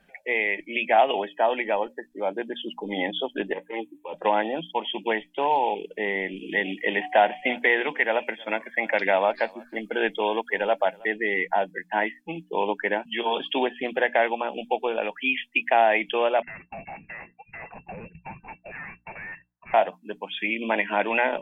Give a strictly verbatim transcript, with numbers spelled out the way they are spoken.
eh, ligado o estado ligado al festival desde sus comienzos, desde hace veinticuatro años. Por supuesto, el, el, el estar sin Pedro, que era la persona que se encargaba casi siempre de todo lo que era la parte de advertising, todo lo que era. Yo estuve siempre a cargo más, un poco de la logística y toda la... Claro, de por sí manejar una,